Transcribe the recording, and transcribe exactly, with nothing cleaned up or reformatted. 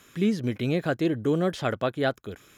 please मिटींगेखातीर donuts हाडपाक याद कर